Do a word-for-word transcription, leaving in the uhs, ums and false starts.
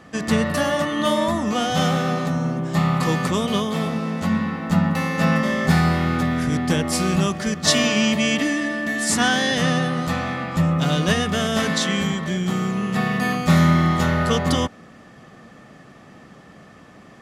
捨てたのは心、二つの唇さえあれば十分こと